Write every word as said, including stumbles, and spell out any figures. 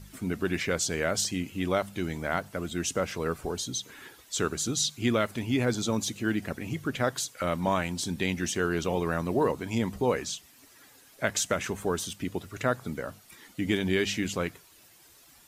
from the British S A S. He, he left doing that. That was their Special Air Forces services. He left, and he has his own security company. He protects uh, mines in dangerous areas all around the world, and he employs ex-Special Forces people to protect them there. You get into issues like